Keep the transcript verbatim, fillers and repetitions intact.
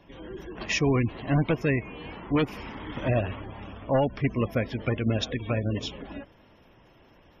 showing empathy with uh, all people affected by domestic violence.